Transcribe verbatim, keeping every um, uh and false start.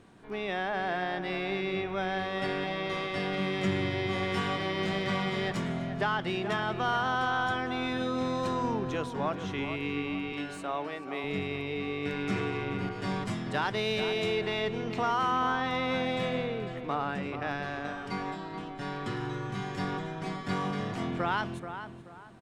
me anyway. Daddy never knew just what she saw in me. Daddy didn't like my hair. Perhaps